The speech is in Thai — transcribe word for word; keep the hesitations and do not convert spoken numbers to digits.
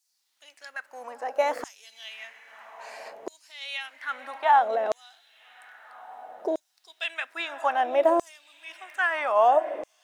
มึงเจอแบบกูมึงจะแก้ไขยังไงอะกูพยายามทำทุกอย่างแล้วอะกูกูเป็นแบบผู้หญิงคนนั้นไม่ได้มึงไม่เข้าใจหรอ